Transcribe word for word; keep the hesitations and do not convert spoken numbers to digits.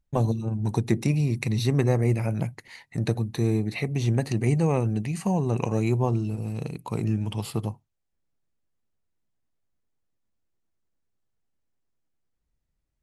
ما ما كنت بتيجي كان الجيم ده بعيد عنك، انت كنت بتحب الجيمات البعيدة ولا النضيفة ولا القريبة ال- المتوسطة؟